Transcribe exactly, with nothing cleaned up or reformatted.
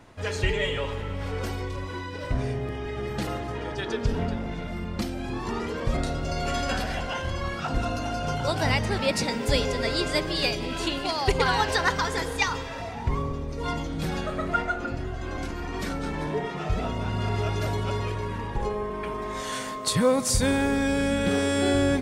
这谁脸有？这这这这。我本来特别沉醉，真的一直在闭眼睛听，因为我真的好想笑。就此。